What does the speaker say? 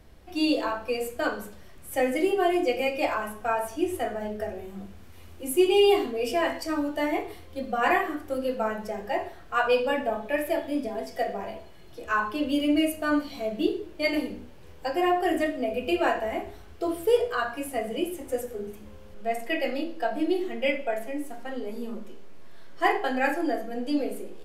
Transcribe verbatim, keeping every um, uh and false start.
कि आपके stumps surgery वाली जगह के आसपास ही सर्वाइव कर रहे हों। इसीलिए ये हमेशा अच्छा होता है कि बारह हफ्तों के बाद जाकर आप एक बार डॉक्टर से अपनी जांच करवा लें कि आपके वीर्य में स्पर्म है भी या नहीं। अगर आपका रिजल्ट नेगेटिव आता है तो फिर आपकी सर्जरी सक्सेसफुल थी। वेस्क्टेक्टमी कभी भी हंड्रेड परसेंट सफल नहीं होती। हर पंद्रह सौ नसबंदी में से